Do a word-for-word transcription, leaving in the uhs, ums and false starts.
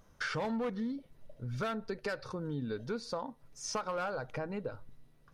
Champ Maudit, vingt-quatre mille deux cents Sarlat-la-Canéda